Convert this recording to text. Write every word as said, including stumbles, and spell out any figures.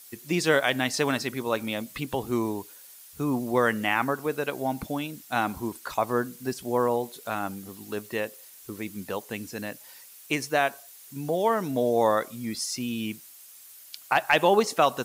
these are, and I say when I say people like me, I'm people who who were enamored with it at one point, um, who've covered this world, um, who've lived it, who've even built things in it, is that more and more you see, I, I've always felt that